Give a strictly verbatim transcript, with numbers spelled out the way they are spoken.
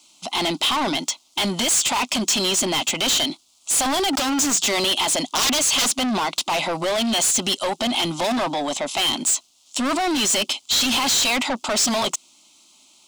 and empowerment, and this track continues in that tradition. Selena Gomez's journey as an artist has been marked by her willingness to be open and vulnerable with her fans. Through her music, she has shared her personal experiences